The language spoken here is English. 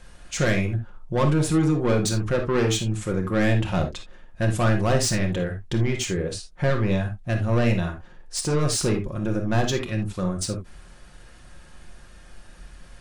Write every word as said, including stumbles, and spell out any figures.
Train, wander through the woods in preparation for the grand hunt, and find Lysander, Demetrius, Hermia, and Helena still asleep under the magic influence of